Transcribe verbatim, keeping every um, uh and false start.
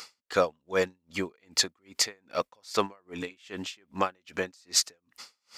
um, when you integrating a customer relationship management system